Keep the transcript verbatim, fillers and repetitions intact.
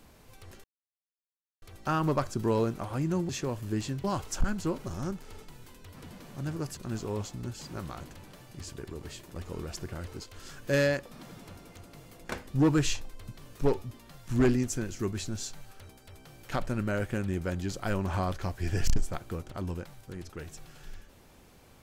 And we're back to brawling. Oh, you know, show off vision. What? Time's up, man. I never got on his awesomeness. Never mind. He's a bit rubbish, like all the rest of the characters. Uh, rubbish, but brilliant in its rubbishness. Captain America and the Avengers. I own a hard copy of this. It's that good. I love it. I think it's great.